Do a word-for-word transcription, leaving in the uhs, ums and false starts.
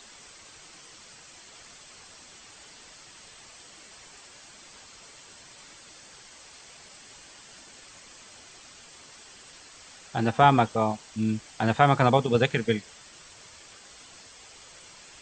انا فاهمك اه. أمم. انا فاهمك، انا برضو بذاكر